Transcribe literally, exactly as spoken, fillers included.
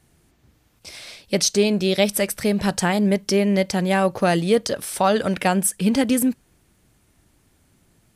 Jetzt stehen die rechtsextremen Parteien, mit denen Netanyahu koaliert, voll und ganz hinter diesem